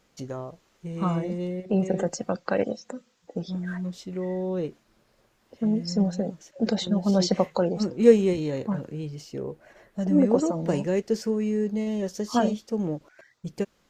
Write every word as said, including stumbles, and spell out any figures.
ちだ。はい。いい人たへえ、ちばっかりでした。ぜひ、はい。面白い。へすみすいません。え、それ私の楽しい。話ばっかりでした。うん、いやいやいや、はい。あ、いいですよ。あ、でともヨーロッもこさんは、パ意外とそういうね、優しいはい。人もいた